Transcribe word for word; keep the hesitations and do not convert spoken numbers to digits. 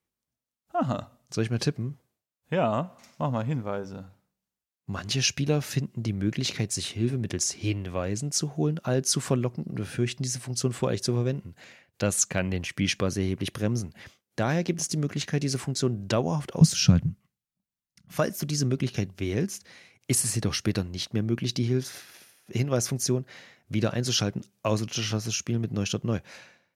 Aha. Soll ich mal tippen? Ja, mach mal Hinweise. Manche Spieler finden die Möglichkeit, sich Hilfe mittels Hinweisen zu holen, allzu verlockend und befürchten, diese Funktion vorher zu verwenden. Das kann den Spielspaß erheblich bremsen. Daher gibt es die Möglichkeit, diese Funktion dauerhaft auszuschalten. Falls du diese Möglichkeit wählst, ist es jedoch später nicht mehr möglich, die Hilf- Hinweisfunktion wieder einzuschalten, außer du startest das Spiel mit Neustart neu.